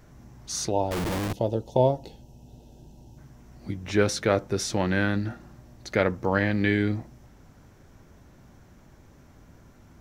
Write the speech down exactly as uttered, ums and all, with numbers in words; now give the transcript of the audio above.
slide grandfather clock. We just got this one in. It's got a brand new